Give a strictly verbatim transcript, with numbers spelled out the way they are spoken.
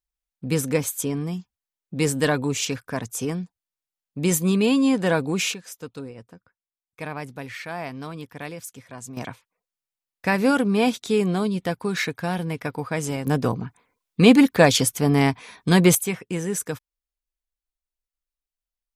Без гостиной, без дорогущих картин, без не менее дорогущих статуэток. Кровать большая, но не королевских размеров. Ковер мягкий, но не такой шикарный, как у хозяина дома. Мебель качественная, но без тех изысков,